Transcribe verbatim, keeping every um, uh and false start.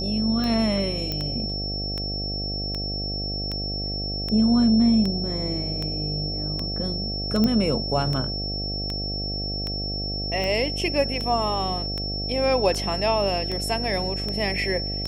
因为因为妹妹跟跟妹妹有关吗？哎，这个地方，因为我强调的就是三个人物出现是